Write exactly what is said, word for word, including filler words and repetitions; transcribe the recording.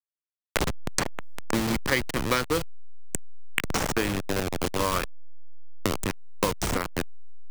patent leather.